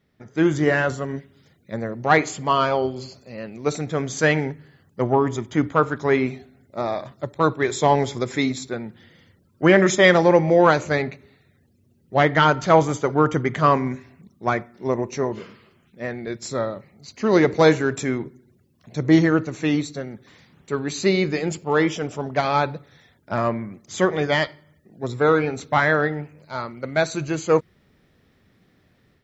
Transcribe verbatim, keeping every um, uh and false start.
enthusiasm and their bright smiles, and listen to them sing the words of two perfectly uh, appropriate songs for the feast. And we understand a little more, I think, why God tells us that we're to become like little children. And it's uh, it's truly a pleasure to to be here at the feast and to receive the inspiration from God. Um, certainly that was very inspiring. Um, the messages so